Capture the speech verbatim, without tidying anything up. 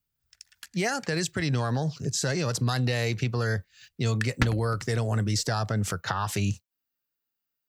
Yeah, that is pretty normal. It's, uh, you know, it's Monday. People are, you know, getting to work. They don't want to be stopping for coffee.